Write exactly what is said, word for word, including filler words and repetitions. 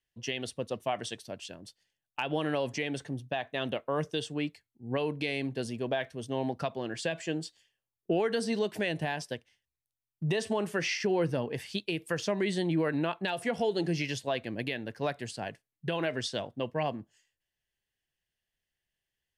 Jameis puts up five or six touchdowns. I want to know if Jameis comes back down to earth this week, road game. Does he go back to his normal couple interceptions? Or does he look fantastic? This one for sure, though, if he, if for some reason you are not, now if you're holding because you just like him, again, the collector side, don't ever sell, no problem.